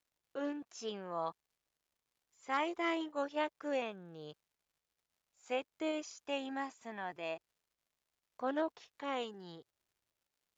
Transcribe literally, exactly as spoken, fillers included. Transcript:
運賃を最大ごひゃくえんに設定していますので、この機会に